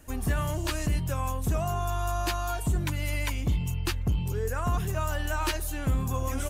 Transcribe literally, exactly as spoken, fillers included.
Went down with it though. Torture me with all your lies and bullshit.